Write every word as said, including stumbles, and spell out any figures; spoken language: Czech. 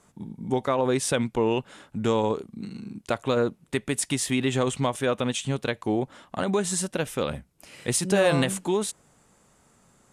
vokálový sample do takhle typicky Swedish House Mafia tanečního tracku, anebo jestli se trefili. Jestli to no. je nevkus,